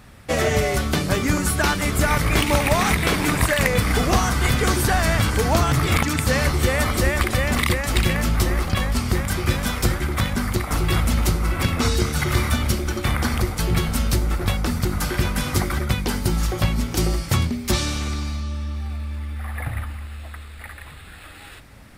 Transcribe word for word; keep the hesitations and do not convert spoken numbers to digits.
You started talking, but what did you say? What did you say? What did you say? Yeah, yeah, yeah, yeah, yeah,